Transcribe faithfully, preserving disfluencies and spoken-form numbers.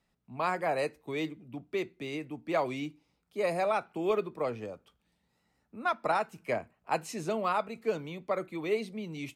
Margarete Coelho, do P P do Piauí, que é relatora do projeto. Na prática, a decisão abre caminho para que o ex-ministro